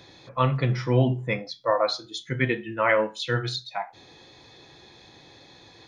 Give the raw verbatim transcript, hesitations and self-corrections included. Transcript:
Uncontrolled things brought us a distributed denial of service attack.